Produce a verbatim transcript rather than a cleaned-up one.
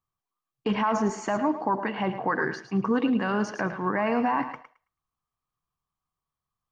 It houses several corporate headquarters, including those of Rayovac.